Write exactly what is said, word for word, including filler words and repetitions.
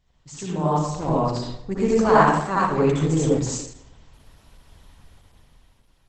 Mister Moss paused, with his glass halfway to his lips.